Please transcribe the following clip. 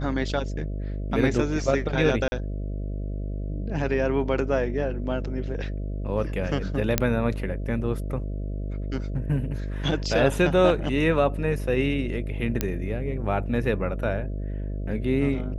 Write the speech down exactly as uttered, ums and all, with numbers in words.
हमेशा से मेरे हमेशा दुख से की बात तो नहीं सिखाया हो रही। जाता है। अरे यार वो बढ़ता है क्या मारने पे? और क्या है, जले पे नमक छिड़कते हैं दोस्तों। अच्छा। वैसे तो ये आपने सही एक हिंट दे दिया कि बांटने से बढ़ता है, क्योंकि हाँ